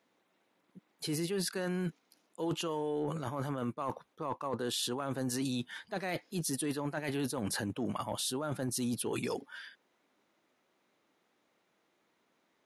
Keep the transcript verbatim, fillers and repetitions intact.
其实就是跟欧洲，然后他们报报告的十万分之一，大概一直追踪，大概就是这种程度嘛，十万分之一左右。